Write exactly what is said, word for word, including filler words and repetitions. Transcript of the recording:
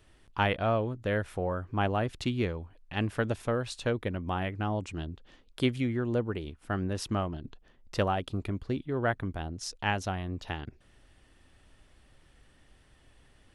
I owe, therefore, my life to you, and for the first token of my acknowledgment, give you your liberty from this moment, till I can complete your recompense as I intend.